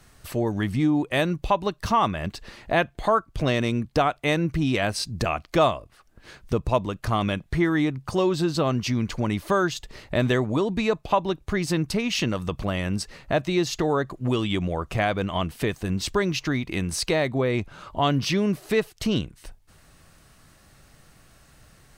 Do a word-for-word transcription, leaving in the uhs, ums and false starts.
for review and public comment at park planning dot n p s dot gov. The public comment period closes on June twenty-first, and there will be a public presentation of the plans at the historic William Moore Cabin on fifth and Spring Street in Skagway on June fifteenth.